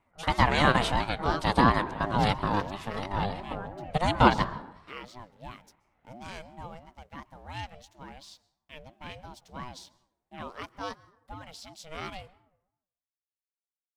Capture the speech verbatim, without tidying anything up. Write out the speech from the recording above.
Risparmiare lasciare che non c'è tale, ma non è per mi fare. But it importa. As of yet. And then knowing that they got the Ravens twice and the Bengals twice. You know, I thought going to Cincinnati